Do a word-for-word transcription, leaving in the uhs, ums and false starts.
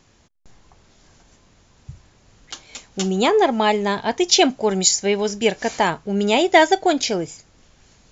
У меня нормально, а ты чем кормишь своего сберкота? У меня еда закончилась.